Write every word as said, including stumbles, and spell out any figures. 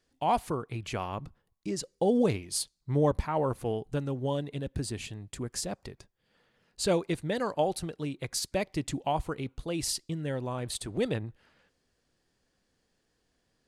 offer a job is always more powerful than the one in a position to accept it. So if men are ultimately expected to offer a place in their lives to women,